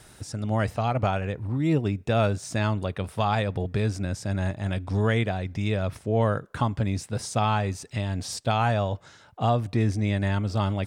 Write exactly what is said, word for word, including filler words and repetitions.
And the more I thought about it, it really does sound like a viable business and a, and a great idea for companies the size and style of Disney and Amazon. Like,